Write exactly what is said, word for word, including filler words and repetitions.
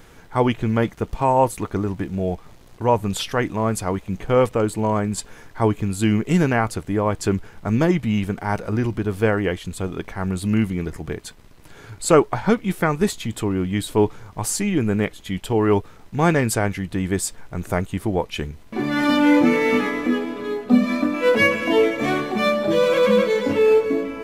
how we can make the paths look a little bit more, rather than straight lines, how we can curve those lines, how we can zoom in and out of the item, and maybe even add a little bit of variation so that the camera's moving a little bit. So I hope you found this tutorial useful. I'll see you in the next tutorial. My name's Andrew Devis, and thank you for watching.